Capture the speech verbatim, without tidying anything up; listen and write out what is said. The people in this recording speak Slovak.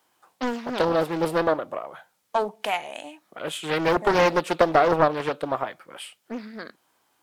Uh-huh. A to u nás my moc nemáme práve. OK. Vieš, že im je úplne jedno, čo tam dajú, hlavne, že to má hype, vieš. Uh-huh.